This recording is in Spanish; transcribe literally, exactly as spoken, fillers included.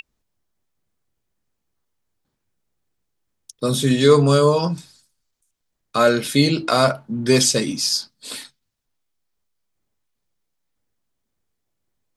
Entonces yo muevo alfil a D seis.